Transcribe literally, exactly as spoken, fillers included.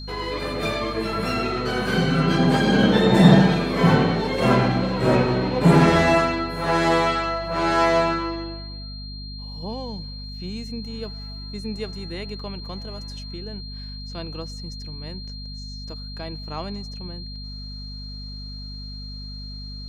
Oh, wie sind die auf, wie sind die auf die Idee gekommen, Kontrabass zu spielen? So ein großes Instrument, das ist doch kein Fraueninstrument.